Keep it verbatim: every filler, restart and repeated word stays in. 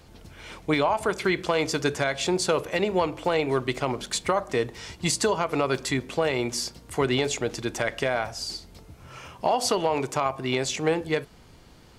We offer three planes of detection, so if any one plane were to become obstructed, you still have another two planes for the instrument to detect gas. Also along the top of the instrument, you have